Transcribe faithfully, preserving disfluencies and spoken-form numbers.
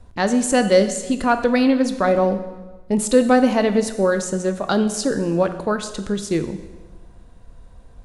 As he said this, he caught the rein of his bridle and stood by the head of his horse as if uncertain what course to pursue.